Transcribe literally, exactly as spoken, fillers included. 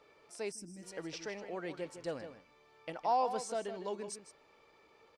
submits a restraining order against Dylan. And all of a sudden, Logan's